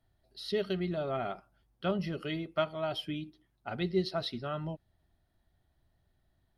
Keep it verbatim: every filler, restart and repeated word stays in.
se révélera dangereux par la suite avec des accidents mortels.